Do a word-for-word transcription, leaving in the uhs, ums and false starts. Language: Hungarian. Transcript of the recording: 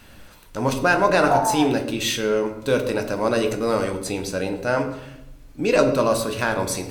Na most már magának a címnek is története van, egyébként nagyon jó cím szerintem. Mire utal az, hogy háromszint